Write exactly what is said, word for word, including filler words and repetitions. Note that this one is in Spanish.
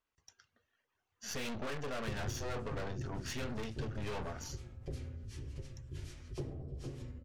Se encuentra amenazada por la destrucción de estos biomas.